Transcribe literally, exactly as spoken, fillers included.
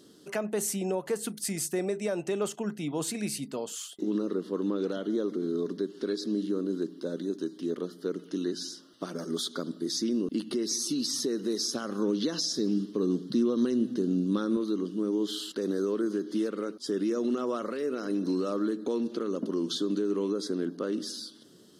campesino que subsiste mediante los cultivos ilícitos. Una reforma agraria alrededor de tres millones de hectáreas de tierras fértiles para los campesinos y que si se desarrollasen productivamente en manos de los nuevos tenedores de tierra sería una barrera indudable contra la producción de drogas en el país.